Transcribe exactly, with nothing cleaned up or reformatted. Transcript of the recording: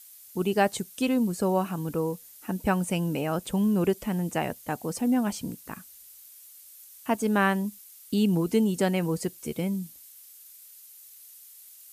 우리가 죽기를 무서워하므로 한평생 매어 종 노릇하는 자였다고 설명하십니다. 하지만 이 모든 이전의 모습들은